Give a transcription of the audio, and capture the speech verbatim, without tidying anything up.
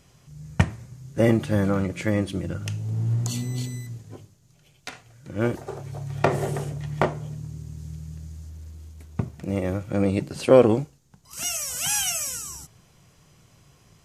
Then turn on your transmitter. Alright. Now, when we hit the throttle,